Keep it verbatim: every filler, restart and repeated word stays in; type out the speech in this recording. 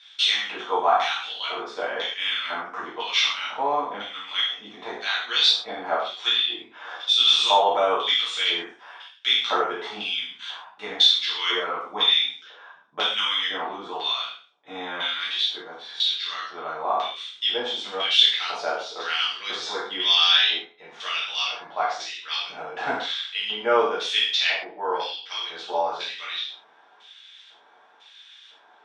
can't just go buy Apple, I would say. And I'm pretty bullish on Apple, and I'm like, you can take that risk and have liquidity. So this is all about leap of faith, being part of a team, getting some joy out of winning, but knowing you're going to lose a lot. And I just think that's just a drug that I love. You mentioned some really interesting concepts around really slick U I in front of a lot of complexity, Robinhood. And you know the fintech world probably as well as anybody's